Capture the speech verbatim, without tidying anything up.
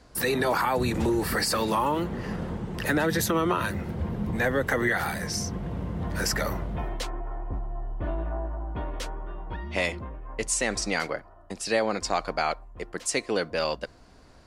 They know how we move for so long, and that was just on my mind. Never cover your eyes. Let's go. Hey, it's Samson Nyangwe, and today I want to talk about a particular bill that